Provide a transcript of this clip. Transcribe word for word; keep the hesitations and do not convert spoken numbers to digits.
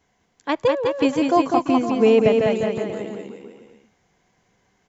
I think physical copy is way better than internet.